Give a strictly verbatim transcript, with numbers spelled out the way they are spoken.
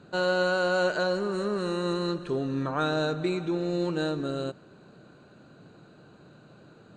أنتم عابدون ما